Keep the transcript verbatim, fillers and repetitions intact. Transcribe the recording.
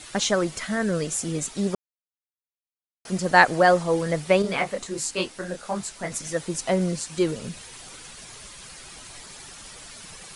I shall eternally see his evil into that well-hole in a vain effort to escape from the consequences of his own misdoing.